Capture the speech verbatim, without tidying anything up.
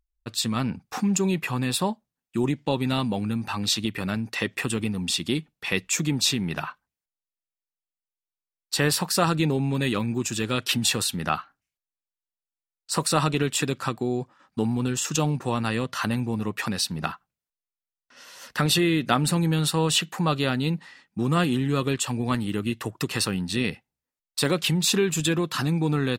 하지만 품종이 변해서 요리법이나 먹는 방식이 변한 대표적인 음식이 배추김치입니다. 제 석사학위 논문의 연구 주제가 김치였습니다. 석사학위를 취득하고 논문을 수정 보완하여 단행본으로 펴냈습니다. 당시 남성이면서 식품학이 아닌 문화인류학을 전공한 이력이 독특해서인지 제가 김치를 주제로 단행본을